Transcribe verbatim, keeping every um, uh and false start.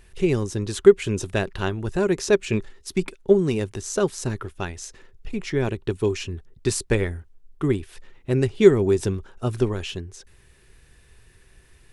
Tales and descriptions of that time, without exception, speak only of the self-sacrifice, patriotic devotion, despair, grief, and the heroism of the Russians.